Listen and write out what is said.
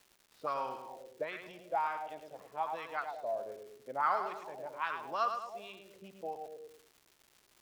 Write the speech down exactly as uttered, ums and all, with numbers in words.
So they deep dive into how they got started. And I always say that I love seeing people